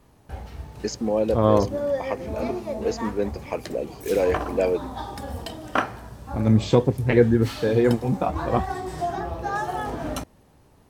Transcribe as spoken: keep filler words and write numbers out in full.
اسم ولد اه باسم بحرف الألف واسم بنت بحرف الألف، إيه رأيك في اللعبة دي؟ انا مش شاطر في الحاجات دي، بس هي ممتعة الصراحة.